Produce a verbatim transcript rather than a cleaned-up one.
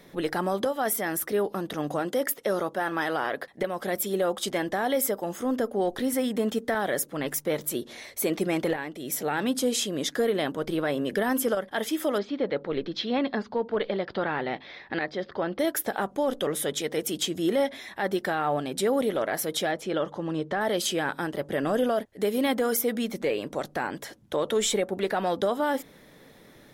Republica Moldova se înscriu într-un context european mai larg. Democrațiile occidentale se confruntă cu o criză identitară, spun experții. Sentimentele anti-islamice și mișcările împotriva imigranților ar fi folosite de politicieni în scopuri electorale. În acest context, aportul societății civile, adică a O N G-urilor, asociațiilor comunitare și a antreprenorilor, devine deosebit de important. Totuși, Republica Moldova